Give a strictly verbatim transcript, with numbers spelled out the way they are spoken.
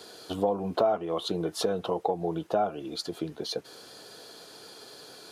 Volontarios in le centro communitari iste fin de semana.